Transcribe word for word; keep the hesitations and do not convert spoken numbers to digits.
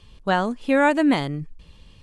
Well, here are the men.